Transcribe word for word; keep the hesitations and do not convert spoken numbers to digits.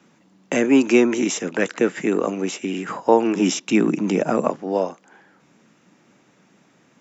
Every game is a battlefield on which he honed his skill in the art of war.